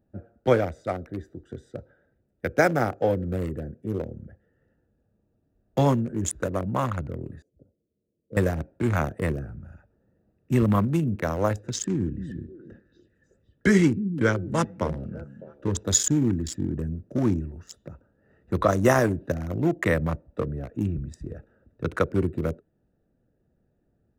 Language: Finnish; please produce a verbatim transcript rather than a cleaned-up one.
pojassaan Kristuksessa. Ja tämä on meidän ilomme. On, ystävä, mahdollista elää pyhää elämää ilman minkäänlaista syyllisyyttä. Pyhittyä vapaana tuosta syyllisyyden kuilusta, joka jäytää lukemattomia ihmisiä, jotka pyrkivät